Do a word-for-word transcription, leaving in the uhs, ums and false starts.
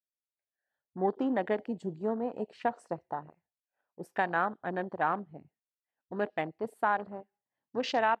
موتی نگر کی جھگیوں میں ایک شخص رہتا ہے۔ اس کا نام اننت رام ہے۔ عمر پینتیس سال ہے۔ وہ شراب